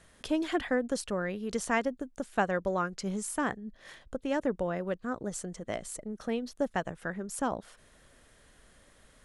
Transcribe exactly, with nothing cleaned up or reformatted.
King had heard the story. He decided that the feather belonged to his son, but the other boy would not listen to this and claimed the feather for himself.